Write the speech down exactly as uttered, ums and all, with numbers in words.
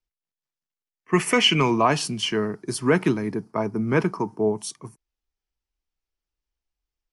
Professional licensure is regulated by the medical boards of